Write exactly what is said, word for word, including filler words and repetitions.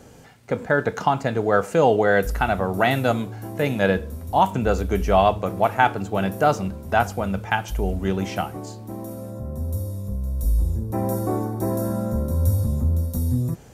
compared to content-aware fill, where it's kind of a random thing that it often does a good job, but what happens when it doesn't, that's when the patch tool really shines.